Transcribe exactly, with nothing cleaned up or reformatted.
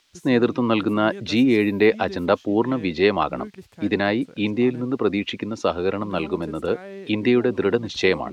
നേതൃത്വം നൽകുന്ന ജി ഏഴിന്റെ അജണ്ട പൂർണ്ണ വിജയമാകണം. ഇതിനായി ഇന്ത്യയിൽ നിന്ന് പ്രതീക്ഷിക്കുന്ന സഹകരണം നൽകുമെന്നത് ഇന്ത്യയുടെ ദൃഢനിശ്ചയമാണ്.